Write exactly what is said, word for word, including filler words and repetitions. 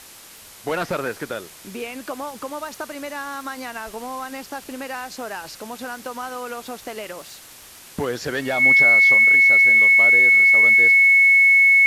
Buenas tardes, ¿qué tal? Bien, ¿cómo, cómo va esta primera mañana? ¿Cómo van estas primeras horas? ¿Cómo se lo han tomado los hosteleros? Pues se ven ya muchas sonrisas en los bares, restaurantes